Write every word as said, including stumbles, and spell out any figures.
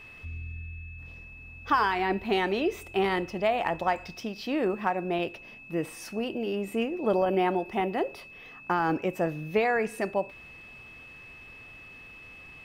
Hi, I'm Pam East, and today I'd like to teach you how to make this sweet and easy little enamel pendant. Um, it's a very simple